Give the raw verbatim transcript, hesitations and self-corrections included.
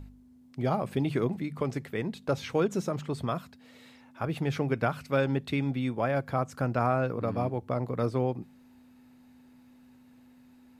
Ja, finde ich irgendwie konsequent. Dass Scholz es am Schluss macht, habe ich mir schon gedacht, weil mit Themen wie Wirecard-Skandal oder mhm. Warburg Bank oder so,